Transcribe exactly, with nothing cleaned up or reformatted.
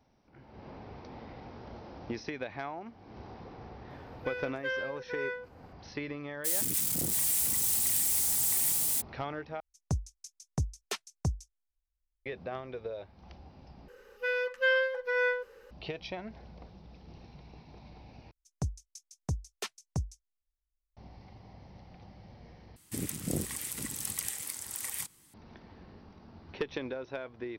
You see the helm with a nice L-shaped seating area, countertop. Get down to the kitchen. Kitchen does have the